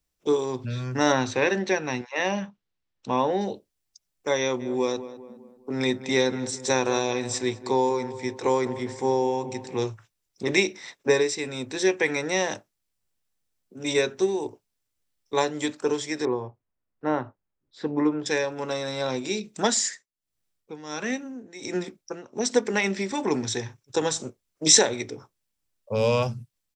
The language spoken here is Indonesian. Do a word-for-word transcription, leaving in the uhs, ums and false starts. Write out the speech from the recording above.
Tuh. Hmm. Nah, saya rencananya mau kayak buat penelitian secara in silico, in vitro, in vivo gitu loh. Jadi dari sini itu saya pengennya dia tuh lanjut terus gitu loh. Nah, sebelum saya mau nanya-nanya lagi, Mas kemarin di in, pen- Mas udah pernah in vivo belum Mas ya? Atau Mas bisa gitu? Oh,